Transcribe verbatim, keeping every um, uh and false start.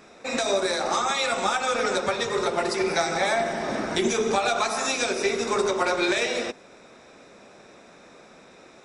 இந்த ஒரு ஆயிரம் மாணவர்கள் இந்த பள்ளிக்கூடத்தில் படிச்சுட்டு இருக்காங்க. இங்கு பல வசதிகள் செய்து கொடுக்கப்படவில்லை.